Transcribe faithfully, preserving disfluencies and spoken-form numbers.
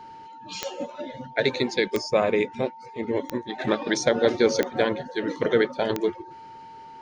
Ariko inzego za Leta ntirumvikana ku bisabwa byose kugira ngo ibyo bikorwa bitangure.